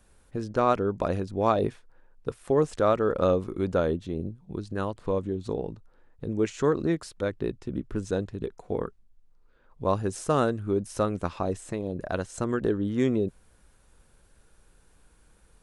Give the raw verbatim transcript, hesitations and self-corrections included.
His daughter by his wife, the fourth daughter of Udaijin, was now twelve years old, and was shortly expected to be presented at court, while his son, who had sung the high sand at a summer day reunion,